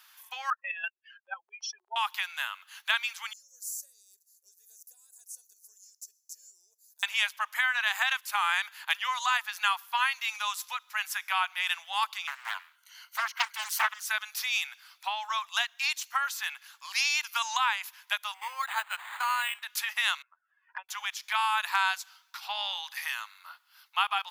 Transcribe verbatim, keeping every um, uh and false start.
beforehand that we should walk in them. That means when you were saved, it was because God had something for you to do, and he has prepared it ahead of time, and your life is now finding those footprints that God made and walking in them. First Corinthians seven seventeen, Paul wrote, "Let each person lead the life that the Lord has assigned to him, and to which God has called him." My Bible